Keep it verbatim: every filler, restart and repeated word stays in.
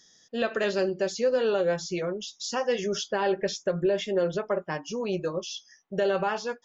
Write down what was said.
La presentació d'al·legacions s'ha d'ajustar al que estableixen els apartats u i dos de la base